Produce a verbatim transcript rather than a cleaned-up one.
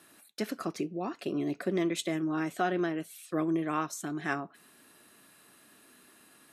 difficulty walking, and I couldn't understand why. I thought I might have thrown it off somehow.